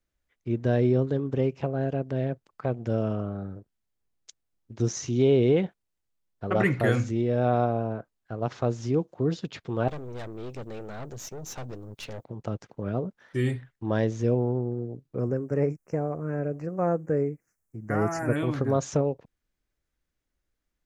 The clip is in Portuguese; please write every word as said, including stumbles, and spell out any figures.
E daí eu lembrei que ela era da época da, do C E E. Tá Ela brincando. fazia, ela fazia o curso, tipo, não era minha amiga nem nada assim, sabe? Não tinha contato com ela, Sim. mas eu, eu lembrei que ela era de lá daí. E daí eu tive a Caramba, cara. confirmação